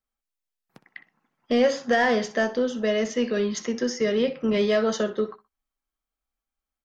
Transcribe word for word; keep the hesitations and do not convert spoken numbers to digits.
Ez da estatus bereziko instituziorik gehiago sortuko.